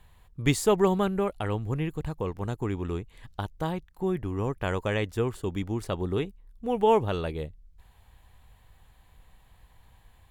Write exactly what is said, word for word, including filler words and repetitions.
বিশ্বব্ৰহ্মাণ্ডৰ আৰম্ভণিৰ কথা কল্পনা কৰিবলৈ আটাইতকৈ দূৰৰ তাৰকাৰাজ্যৰ ছবিবোৰ চাবলৈ মোৰ বৰ ভাল লাগে।